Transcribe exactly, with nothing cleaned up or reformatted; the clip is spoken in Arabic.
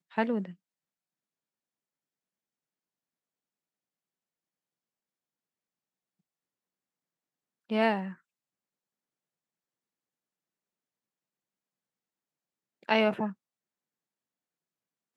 حلو ده. ياه! أيوه فاهمة.